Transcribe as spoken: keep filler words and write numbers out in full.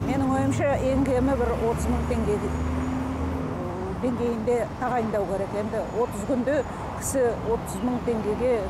Менің ойымша ең кемі бір отыз мың теңге деңгейінде тағайындау керек. Енді отыз күнде кісі отыз мың теңгеге